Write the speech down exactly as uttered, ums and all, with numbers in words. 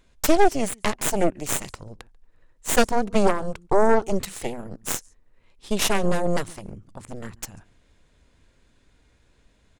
till it is absolutely settled, settled beyond all interference, he shall know nothing of the matter.